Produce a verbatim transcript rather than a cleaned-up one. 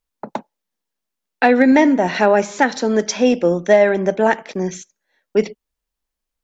I remember how I sat on the table there in the blackness, with